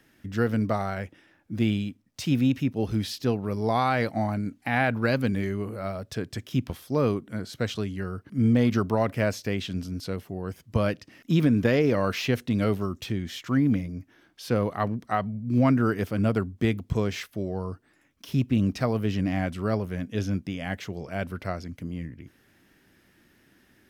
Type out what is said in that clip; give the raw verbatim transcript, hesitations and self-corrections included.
driven by the T V people who still rely on ad revenue uh, to, to keep afloat, especially your major broadcast stations and so forth. But even they are shifting over to streaming. So I, I wonder if another big push for keeping television ads relevant isn't the actual advertising community.